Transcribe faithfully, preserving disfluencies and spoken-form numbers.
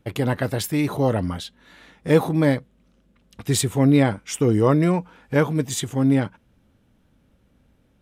και να καταστεί η χώρα μας. Έχουμε τη συμφωνία στο Ιόνιο, έχουμε τη συμφωνία